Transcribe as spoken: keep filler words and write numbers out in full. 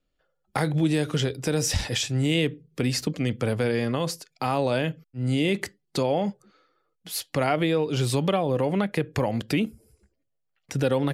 ak bude akože, teraz ešte nie je prístupný pre verejnosť, ale niekto spravil, že zobral rovnaké prompty, teda rovnaké